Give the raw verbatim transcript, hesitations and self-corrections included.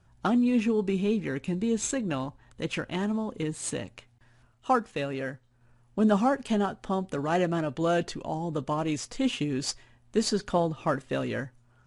Unusual behavior can be a signal that your animal is sick. Heart failure. When the heart cannot pump the right amount of blood to all the body's tissues, this is called heart failure.